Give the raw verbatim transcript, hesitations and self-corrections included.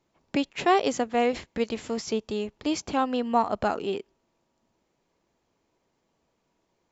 Petra IS A very beautiful City Please Tell Me More about IT